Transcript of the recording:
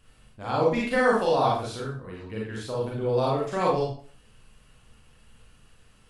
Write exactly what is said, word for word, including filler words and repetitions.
Now be careful, officer, or you'll get yourself into a lot of trouble.